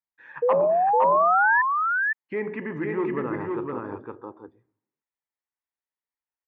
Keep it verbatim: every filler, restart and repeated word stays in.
अब अब केन की भी वीडियोस बनाया करता था जी।